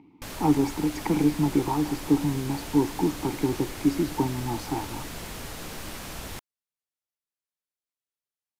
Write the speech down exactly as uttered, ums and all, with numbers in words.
Els estrets carrers medievals es tornen més foscos perquè els edificis guanyen alçada.